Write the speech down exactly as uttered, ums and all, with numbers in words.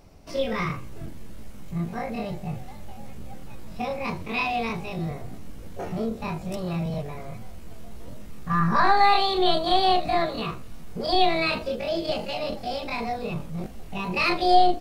Siva. No pozrite. Šelka spravila se mnou. Hynta svinia vyjebaná. A hovorím je, nejeb do mňa. Nilna ti príde sem ešte jeba do mňa. Ja zabijem